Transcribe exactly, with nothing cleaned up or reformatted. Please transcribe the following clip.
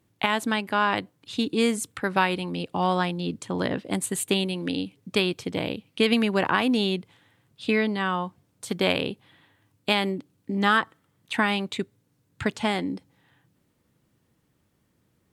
as my God, He is providing me all I need to live and sustaining me day to day, giving me what I need here and now today, and not trying to pretend